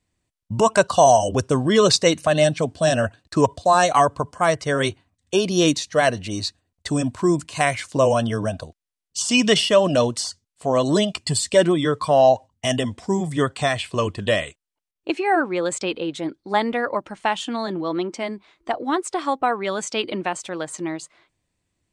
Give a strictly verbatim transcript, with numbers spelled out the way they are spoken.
Book a call with the Real Estate Financial Planner to apply our proprietary eighty-eight strategies to improve cash flow on your rental. See the show notes for a link to schedule your call and improve your cash flow today. If you're a real estate agent, lender, or professional in Wilmington that wants to help our real estate investor listeners,